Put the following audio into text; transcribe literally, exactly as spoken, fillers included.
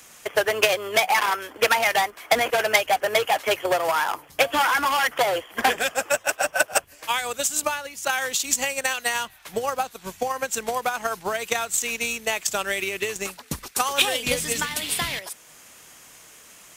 So then get, um, get my hair done, and then go to makeup, and makeup takes a little while. It's hard. I'm a hard face. All right, well, this is Miley Cyrus. She's hanging out now. More about the performance and more about her breakout C D next on Radio Disney. Call hey, Radio this Disney. Is Miley Cyrus.